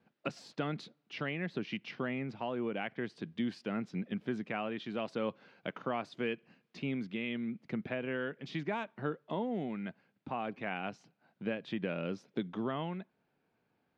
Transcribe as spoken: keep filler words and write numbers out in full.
a stunt trainer, so she trains Hollywood actors to do stunts and, and physicality. She's also a CrossFit Teams Game competitor, and she's got her own podcast that she does, the Grown